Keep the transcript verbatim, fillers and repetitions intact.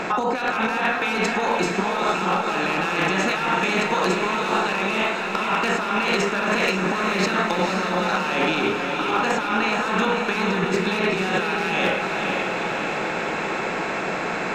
आपको क्या करना है, पेज को स्क्रॉल अप कर लेना है। जैसे आप पेज को स्क्रॉल अप करेंगे आपके सामने इस तरह से इंफॉर्मेशन ओपन होकर आएगी। आपके सामने यहाँ जो पेज डिस्प्ले किया जा रहा है